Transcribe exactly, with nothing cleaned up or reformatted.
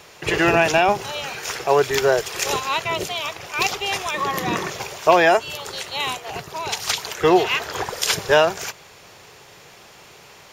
What you're doing right now? Oh, yeah. I would do that. Well, like I was saying, I've, I've been whitewater rafting. Oh, yeah? Yeah, in the Aquila. Cool. Yeah.